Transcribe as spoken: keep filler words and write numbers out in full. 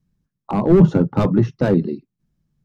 are also published daily.